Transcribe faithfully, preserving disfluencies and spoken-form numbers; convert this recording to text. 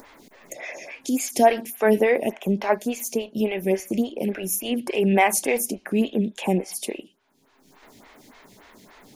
He studied further at Kentucky State University and received a master's degree in chemistry.